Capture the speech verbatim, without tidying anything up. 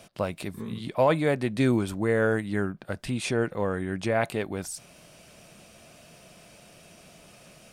Like if mm. you, all you had to do was wear your a t-shirt or your jacket with